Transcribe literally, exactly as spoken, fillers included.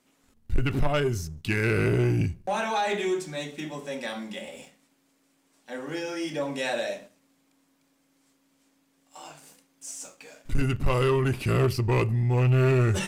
PewDiePie is gay. What do I do to make people think I'm gay? I really don't get it. Oh, it's so good. PewDiePie only cares about money.